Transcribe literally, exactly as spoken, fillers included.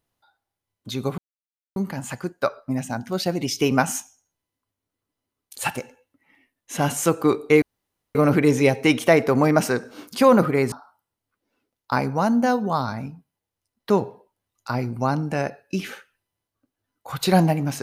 じゅうごふんかんサクッと皆さんとおしゃべりしています。さて、早速英語のフレーズやっていきたいと思います。今日のフレーズ、I wonder why と I wonder if こちらになります。